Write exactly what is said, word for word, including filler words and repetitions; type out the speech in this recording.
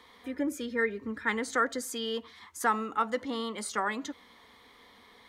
You can see here, you can kind of start to see some of the paint is starting to